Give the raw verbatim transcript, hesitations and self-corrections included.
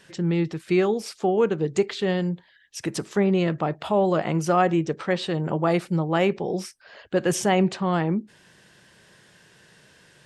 to move the fields forward of addiction, schizophrenia, bipolar, anxiety, depression away from the labels, but at the same time